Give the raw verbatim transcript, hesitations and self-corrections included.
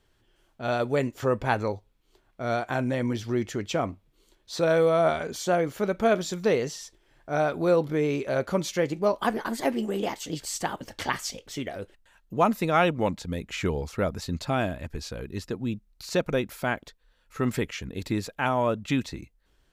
uh, went for a paddle, uh, and then was rude to a chum. So, uh, so for the purpose of this, uh, we'll be uh, concentrating. Well, I, I was hoping really actually to start with the classics, you know. One thing I want to make sure throughout this entire episode is that we separate fact from fiction. It is our duty.